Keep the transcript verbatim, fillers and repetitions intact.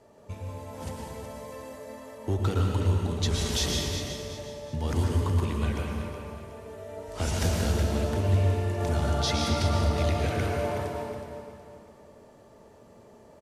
ఒక రంగులో గుంచె మరో రంగు పులి మేడం అర్థం కాని మలుపుల్ని నా జీవితంలో నిలిపాడు.